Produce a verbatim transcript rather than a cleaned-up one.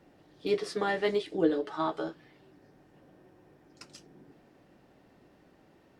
Jedes Mal, wenn ich Urlaub habe.